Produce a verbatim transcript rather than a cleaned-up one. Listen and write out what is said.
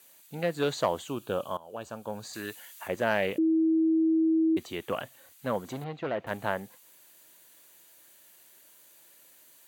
应该只有少数的呃外商公司还在阶段。那我们今天就来谈谈